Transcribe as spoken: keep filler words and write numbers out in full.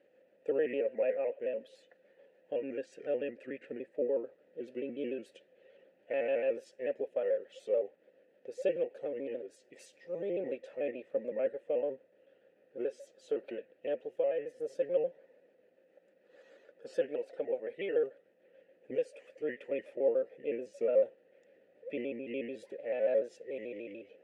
three of my op amps on this L M three twenty-four is being used as amplifiers. So the signal coming in is extremely tiny from the microphone. This circuit amplifies the signal. The signals come over here, and this three twenty-four is uh, being used as a